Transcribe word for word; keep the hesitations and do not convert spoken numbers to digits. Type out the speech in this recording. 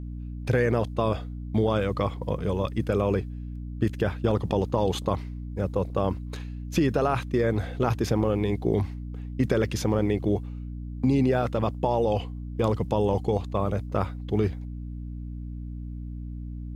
treenauttaa mua, joka, jolla itsellä oli pitkä jalkapallotausta. Ja tota, siitä lähtien lähti semmoinen niin kuin, itsellekin semmoinen niin kuin niin jäätävä palo jalkapalloa kohtaan, että tuli